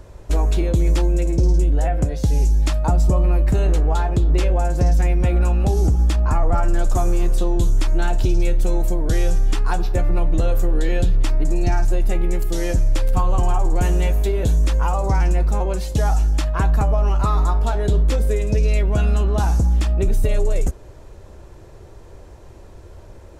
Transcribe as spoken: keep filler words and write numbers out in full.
Don't kill me, who nigga, you be laughing at shit. I was smoking on cousin, why I been dead, why his ass ain't making no move. I was riding there, call me a tool, now I keep me a tool for real. I be stepping on blood for real, if you guys say taking it for real. Hold on, I was running that field, I was riding that car with a strap. I cop out on out, I pop that little pussy, nigga ain't running no lie. Nigga said wait.